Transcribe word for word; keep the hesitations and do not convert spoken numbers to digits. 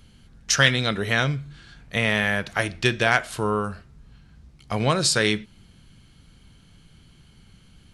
training under him. And I did that for, I want to say,